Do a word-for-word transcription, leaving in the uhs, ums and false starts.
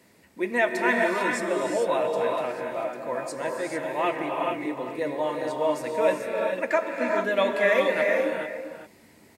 We didn't have time to really spend a whole lot of time talking about the courts, and I figured a lot of people would be able to get along as well as they could. And a couple people did okay. And